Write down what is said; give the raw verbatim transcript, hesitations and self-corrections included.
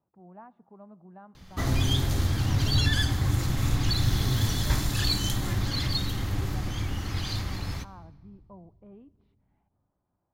פעולה שכולו מגולם ב-R D O H